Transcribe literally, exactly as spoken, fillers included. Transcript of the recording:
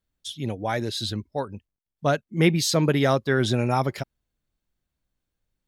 you know, why this is important. But maybe somebody out there is in an avocado